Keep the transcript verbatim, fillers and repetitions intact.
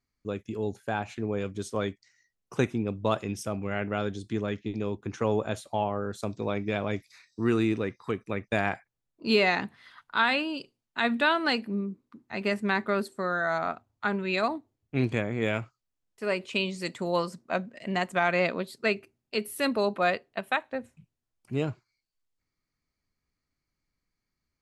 like the old fashioned way of just like clicking a button somewhere. I'd rather just be like, you know, control S R or something like that, like really like quick like that. Yeah, I I've done like I guess macros for uh, Unreal. Okay, yeah. To like change the tools, uh, and that's about it. Which like it's simple but effective. Yeah.